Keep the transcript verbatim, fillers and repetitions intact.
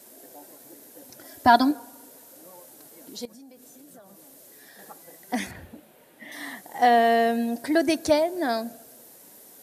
Pardon ? J'ai dit une bêtise. euh, Claude Eken.